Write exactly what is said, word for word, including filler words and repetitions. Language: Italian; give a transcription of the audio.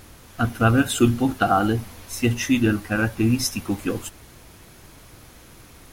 Attraverso il portale si accede al caratteristico chiostro.